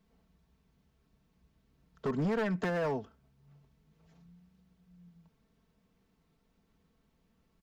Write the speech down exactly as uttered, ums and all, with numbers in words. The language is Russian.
Турнир эн тэ эл.